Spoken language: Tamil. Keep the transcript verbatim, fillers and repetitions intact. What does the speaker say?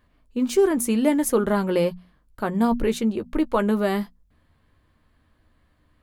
இன்சூரன்ஸ் இல்லன்னு சொல்றாங்களே, கண் ஆபரேஷன் எப்படி பண்ணுவேன்?